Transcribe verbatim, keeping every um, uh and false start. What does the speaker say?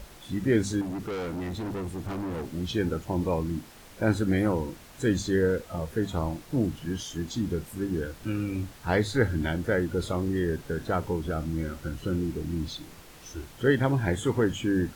即便是一个年轻公司，他们有无限的创造力，但是没有这些呃非常物质实际的资源，嗯，还是很难在一个商业的架构下面很顺利的运行。是，所以他们还是会去